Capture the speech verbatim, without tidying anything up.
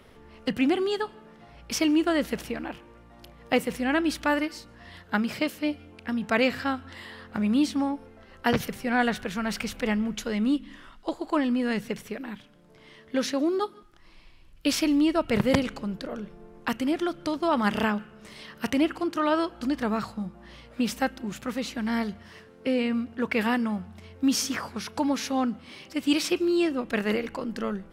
El primer miedo es el miedo a decepcionar. A decepcionar a mis padres, a mi jefe, a mi pareja, a mí mismo, a decepcionar a las personas que esperan mucho de mí. Ojo con el miedo a decepcionar. Lo segundo es el miedo a perder el control, a tenerlo todo amarrado, a tener controlado dónde trabajo, mi estatus profesional, eh, lo que gano, mis hijos, cómo son. Es decir, ese miedo a perder el control.